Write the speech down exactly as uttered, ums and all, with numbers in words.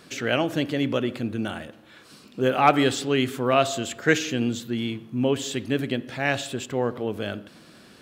history. I don't think anybody can deny it. That obviously for us as Christians, the most significant past historical event